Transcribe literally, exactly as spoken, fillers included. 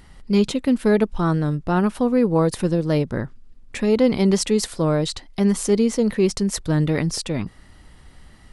Nature conferred upon them bountiful rewards for their labor. Trade and industries flourished, and the cities increased in splendor and strength.